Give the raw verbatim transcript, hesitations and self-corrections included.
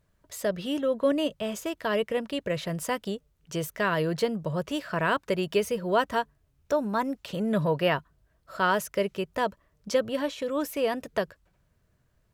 सभी लोगों ने ऐसे कार्यक्रम की प्रशंसा की जिसका आयोजन बहुत ही खराब तरीके से हुआ था तो मन खिन्न हो गया, खास करके तब जब यह शुरू से अंत तक